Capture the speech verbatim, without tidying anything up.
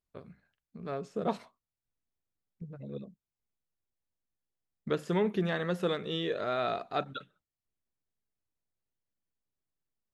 لا الصراحة. لا لا. بس ممكن يعني مثلا ايه، آه، ابدا.